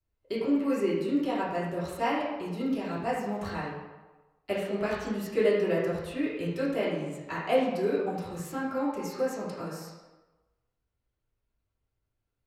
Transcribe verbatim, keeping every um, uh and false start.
est composée d'une carapace dorsale et d'une carapace ventrale. Elles font partie du squelette de la tortue et totalisent à elles deux entre cinquante et soixante os.